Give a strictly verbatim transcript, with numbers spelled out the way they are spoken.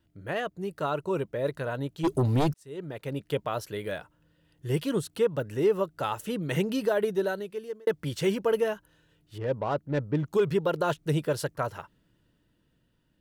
मैं अपनी कार को रिपेयर कराने की उम्मीद से मैकेनिक के पास ले गया, लेकिन उसके बदले वह काफी महंगी गाड़ी दिलाने के लिए मेरे पीछे ही पड़ गया। यह बात मैं बिलकुल भी बर्दाश्त नहीं कर सकता था।